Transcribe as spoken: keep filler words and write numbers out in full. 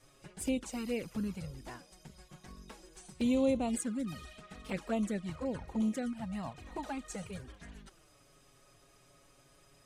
세 차례 보내드립니다. 비오의 방송은 객관적이고 공정하며 포괄적인